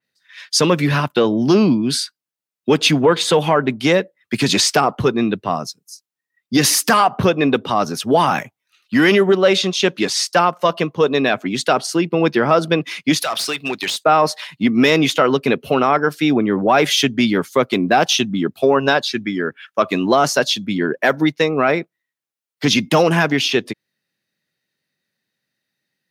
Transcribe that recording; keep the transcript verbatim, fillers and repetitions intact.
Some of you have to lose what you worked so hard to get because you stopped putting in deposits. You stop putting in deposits. Why? You're in your relationship. You stop fucking putting in effort. You stop sleeping with your husband. You stop sleeping with your spouse. You man, you start looking at pornography when your wife should be your fucking, that should be your porn. That should be your fucking lust. That should be your everything, right? Because you don't have your shit together.